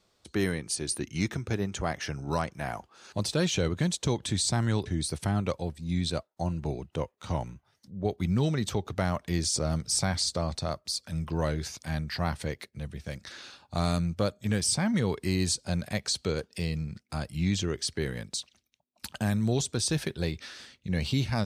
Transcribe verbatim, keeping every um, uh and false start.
experiences that you can put into action right now. On today's show, we're going to talk to Samuel, who's the founder of user onboard dot com. What we normally talk about is um, SaaS startups and growth and traffic and everything. Um, but, you know, Samuel is an expert in uh, user experience. And more specifically, you know, he has